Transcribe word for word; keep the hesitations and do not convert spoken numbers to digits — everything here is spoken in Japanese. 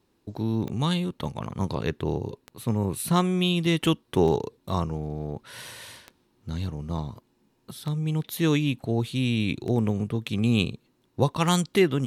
僕前言ったんかな、なんかえっとその酸味でちょっとあのー、なんやろうな、酸味の強いコーヒーを飲むときに分からん程度に